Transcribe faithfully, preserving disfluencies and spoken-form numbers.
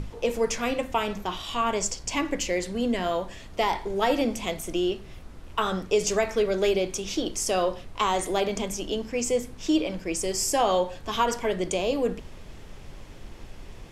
If we're trying to find the hottest temperatures, we know that light intensity um, is directly related to heat. So as light intensity increases, heat increases. So the hottest part of the day would be